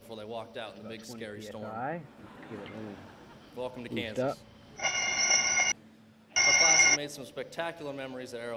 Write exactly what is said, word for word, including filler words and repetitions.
before they walked out in the big scary storm. Welcome to Kansas. Our class has made some spectacular memories at Arrowhead.